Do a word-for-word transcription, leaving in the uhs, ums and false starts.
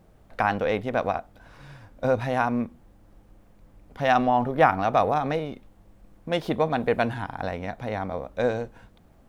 การตัวเองที่แบบว่าเออพยายามพยายามมองทุกอย่างแล้วแบบว่าไม่ไม่คิดว่ามันเป็นปัญหาอะไรเงี้ยพยายามแบบว่าเออ